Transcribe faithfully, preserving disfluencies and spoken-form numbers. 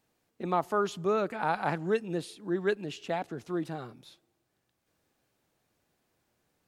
In my first book, I, I had written this, rewritten this chapter three times.